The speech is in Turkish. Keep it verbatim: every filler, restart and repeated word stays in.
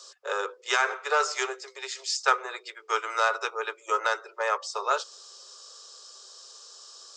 Ee, yani biraz yönetim bilişim sistemleri gibi bölümlerde böyle bir yönlendirme yapsalar